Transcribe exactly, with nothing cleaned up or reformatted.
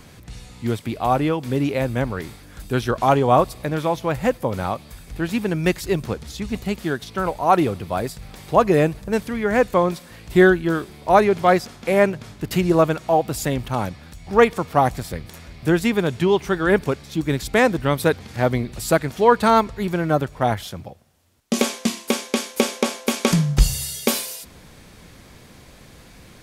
U S B audio, MIDI, and memory. There's your audio outs, and there's also a headphone out. There's even a mix input, so you can take your external audio device, plug it in, and then through your headphones, hear your audio device and the T D eleven all at the same time. Great for practicing. There's even a dual trigger input, so you can expand the drum set, having a second floor tom or even another crash cymbal.